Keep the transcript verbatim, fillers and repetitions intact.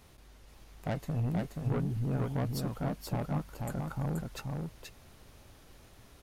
Weiterhin, Weiterhin wurden hier Rohrzucker, Tabak, Kakao, Kakao,